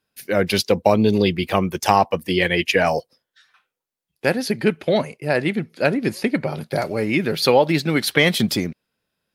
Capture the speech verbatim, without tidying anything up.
uh, just abundantly become the top of the N H L. That is a good point. Yeah, I'd even I didn't even think about it that way either. So all these new expansion teams.